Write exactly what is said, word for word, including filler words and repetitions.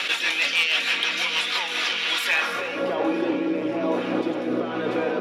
in the air, the world's cold. What's happening?